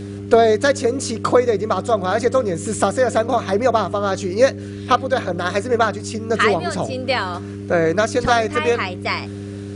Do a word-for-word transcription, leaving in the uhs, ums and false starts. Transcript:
对，在前期亏的已经把它赚回来，而且重点是撒塞的三矿还没有办法放下去，因为他部队很难，还是没办法去清那只王虫。还没有清掉。对，那现在这边还在。